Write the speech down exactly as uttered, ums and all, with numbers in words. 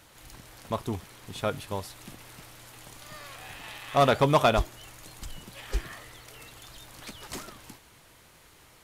Mach du. Ich halte mich raus. Ah, da kommt noch einer.